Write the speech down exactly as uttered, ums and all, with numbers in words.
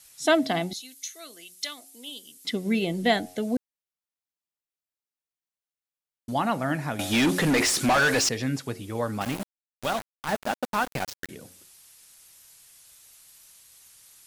Sometimes you truly don't need to reinvent the wheel. Want to learn how you can make smarter decisions with your money? Well, I've got the podcast for you.